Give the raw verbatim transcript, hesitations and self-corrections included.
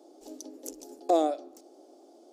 Uh,